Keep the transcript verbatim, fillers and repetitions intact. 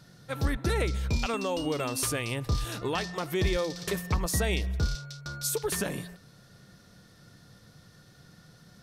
every day. I don't know what I'm saying. Like my video if I'm a Saiyan. Super Saiyan.